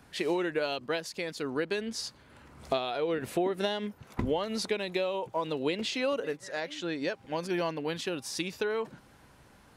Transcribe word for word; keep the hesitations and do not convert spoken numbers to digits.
She ordered uh, breast cancer ribbons. Uh, I ordered four of them. One's gonna go on the windshield, and it's actually, yep, one's gonna go on the windshield. It's see-through.